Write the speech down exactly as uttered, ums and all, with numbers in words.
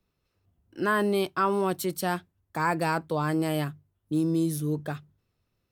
Naanị anwụ ọchịcha ka a ga-atụ anya ya n'ime izu ụka.